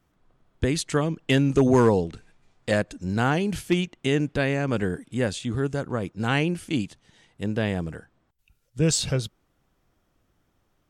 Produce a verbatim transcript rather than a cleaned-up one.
bass drum in the world at nine feet in diameter. Yes, you heard that right. Nine feet in diameter. This has